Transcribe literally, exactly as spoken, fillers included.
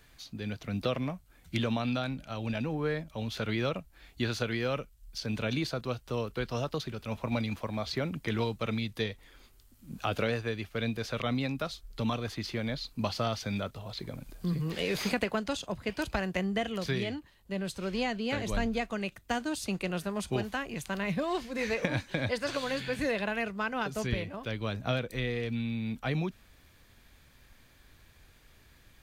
de nuestro entorno y lo mandan a una nube, a un servidor, y ese servidor centraliza todo esto, todos estos datos y lo transforma en información que luego permite, a través de diferentes herramientas, tomar decisiones basadas en datos, básicamente. Uh-huh. ¿sí? Fíjate cuántos objetos, para entenderlo sí. bien, de nuestro día a día, Tal están cual. ya conectados sin que nos demos cuenta, uf. y están ahí, uf, dice, uf, esto es como una especie de gran hermano a tope, sí, ¿no? Tal cual. A ver, eh, hay mucho...